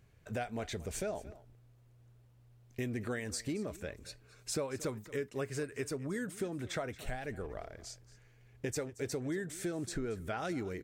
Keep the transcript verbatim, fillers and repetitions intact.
that much of the film in the grand scheme of things. So it's a, it, like I said, it's a weird film to try to categorize. It's a, it's a weird film to evaluate